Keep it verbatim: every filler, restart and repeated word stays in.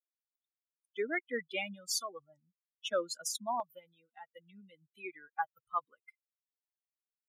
Director Daniel Sullivan chose a small venue at the Newman Theatre at the Public.